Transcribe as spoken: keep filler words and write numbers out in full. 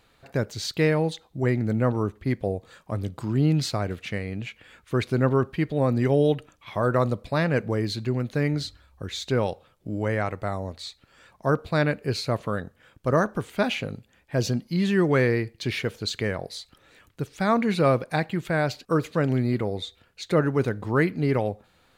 that the scales weighing the number of people on the green side of change versus the number of people on the old, hard on the planet ways of doing things are still way out of balance. Our planet is suffering, but our profession has an easier way to shift the scales. The founders of AccuFast Earth-Friendly Needles started with a great needle